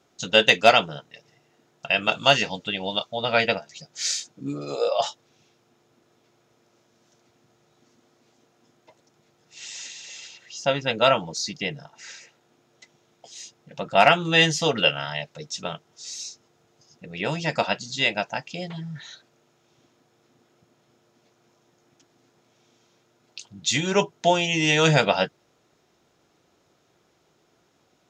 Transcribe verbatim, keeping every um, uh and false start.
ちょっとだいたいガラムなんだよね。え、ま、マジで本当におな、お腹痛くなってきた。うーわ。久々にガラムもついてえな。やっぱガラムメンソールだな、やっぱ一番。でもよんひゃくはちじゅうえんが高えな。じゅうろっぽん入りでよんひゃくはちじゅう